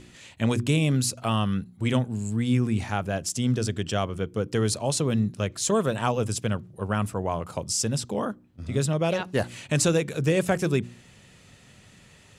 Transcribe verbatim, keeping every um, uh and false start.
And with games, um, we don't really have that. Steam does a good job of it, but there was also an like sort of an outlet that's been a, around for a while called Cinescore. Mm-hmm. Do you guys know about yeah. it? Yeah. And so they they effectively